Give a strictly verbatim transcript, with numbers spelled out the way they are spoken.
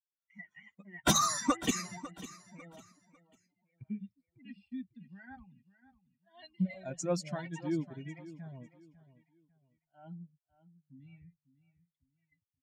Shoot the ground. That's what I was trying to do, but it didn't count. Um, um, me.